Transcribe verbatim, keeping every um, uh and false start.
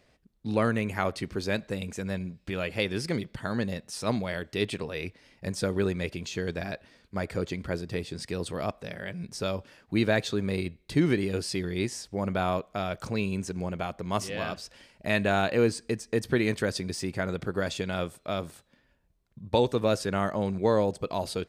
learning how to present things and then be like, hey, this is going to be permanent somewhere digitally. And so really making sure that my coaching presentation skills were up there. And so we've actually made two video series, one about uh, cleans and one about the muscle yeah. ups. And uh, it was it's it's pretty interesting to see kind of the progression of of both of us in our own worlds, but also